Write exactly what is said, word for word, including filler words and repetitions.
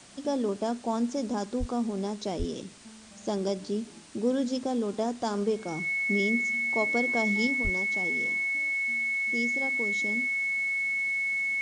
का लोटा कौन से धातु का होना चाहिए? संगत जी, गुरु जी का लोटा तांबे का मीन्स कॉपर का ही होना चाहिए। तीसरा क्वेश्चन,